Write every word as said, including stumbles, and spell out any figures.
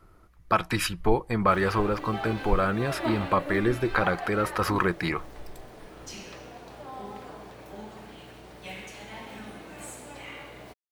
Participó en varias obras contemporáneas y en papeles de carácter hasta su retiro.